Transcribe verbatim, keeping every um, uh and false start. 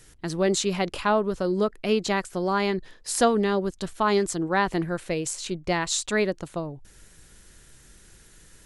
As when she had cowed with a look Ajax the lion, so now with defiance and wrath in her face she dashed straight at the foe.